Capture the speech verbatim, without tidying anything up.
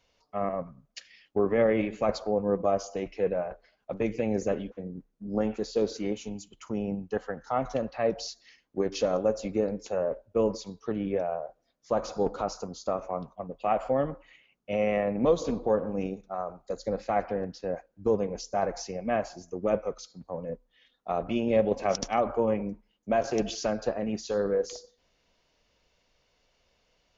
um, were very flexible and robust. They could, uh, a big thing is that you can link associations between different content types, which uh, lets you get into build some pretty uh, flexible custom stuff on, on the platform. And most importantly, um, that's going to factor into building a static C M S is the webhooks component. Uh, being able to have an outgoing message sent to any service